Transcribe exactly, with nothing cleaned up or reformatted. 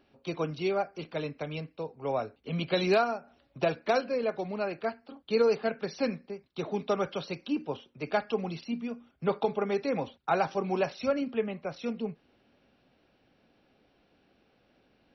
que conlleva el calentamiento global. En mi calidad de alcalde de la comuna de Castro, quiero dejar presente que junto a nuestros equipos de Castro Municipio nos comprometemos a la formulación e implementación de un